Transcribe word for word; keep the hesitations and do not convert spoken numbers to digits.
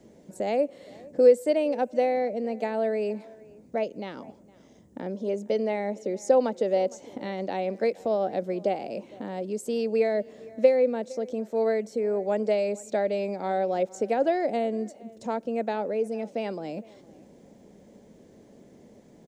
say, who is sitting up there in the gallery right now. Um, he has been there through so much of it, and I am grateful every day. Uh, you see, we are very much looking forward to one day starting our life together and talking about raising a family.